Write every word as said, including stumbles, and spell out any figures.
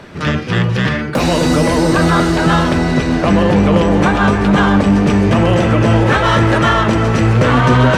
Come on, come on, come on, come on, come on, come on, come on, come on, come on, come on, come on, come on.